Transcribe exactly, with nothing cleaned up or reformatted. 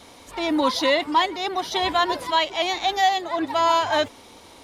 Demoschild. Mein Demoschild war mit zwei Engeln und war äh,